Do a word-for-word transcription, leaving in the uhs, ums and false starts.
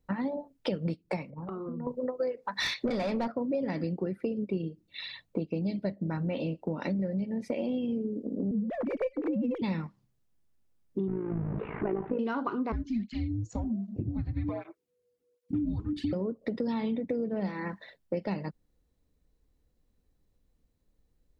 Đấy, kiểu nghịch cảnh nó Ừ. nó, nó ghê quá, nên là em đã không biết là đến cuối phim thì thì cái nhân vật bà mẹ của anh lớn ấy nó sẽ như thế nào. Ừ. Vậy là phim đó vẫn đang chiều chèn sống qua tới ba Yếu từ thứ hai đến thứ tư thôi à, với cả là